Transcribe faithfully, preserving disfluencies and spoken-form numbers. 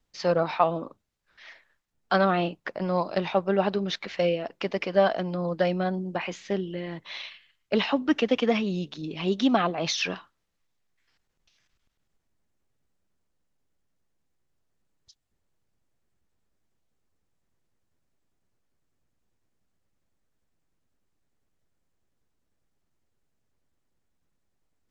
صراحة انا معاك انه الحب لوحده مش كفاية كده كده، انه دايما بحس ال- الحب كده كده هيجي هيجي مع العشرة.